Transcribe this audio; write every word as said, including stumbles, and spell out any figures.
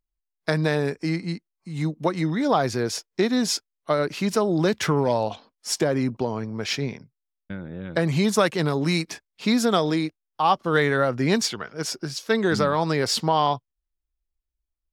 And then you, you what you realize is it is uh, he's a literal steady blowing machine. Oh, yeah. And he's like an elite, he's an elite operator of the instrument. His, his fingers mm. are only a small